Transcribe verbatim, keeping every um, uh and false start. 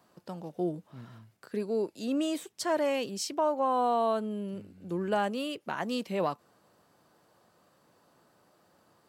거고 음. 그리고 이미 수차례 이 십억 원 음. 논란이 많이 돼 왔고